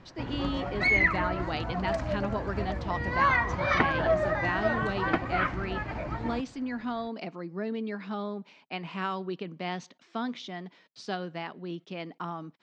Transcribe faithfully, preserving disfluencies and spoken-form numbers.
The E is the evaluate, and that's kind of what we're going to talk about today, is evaluating every place in your home, every room in your home, and how we can best function so that we can um,